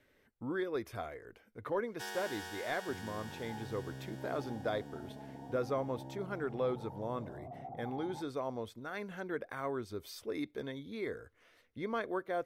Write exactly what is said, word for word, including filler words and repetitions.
Really tired. According to studies, the average mom changes over two thousand diapers, does almost two hundred loads of laundry, and loses almost nine hundred hours of sleep in a year. You might work out